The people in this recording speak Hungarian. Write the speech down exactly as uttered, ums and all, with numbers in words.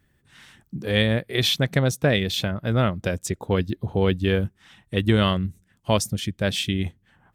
De, és nekem ez teljesen, ez nagyon tetszik, hogy, hogy egy olyan hasznosítási